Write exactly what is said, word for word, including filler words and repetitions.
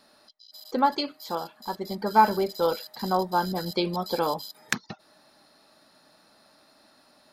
Dyma diwtor a fydd yn gyfarwyddwr canolfan mewn dim o dro.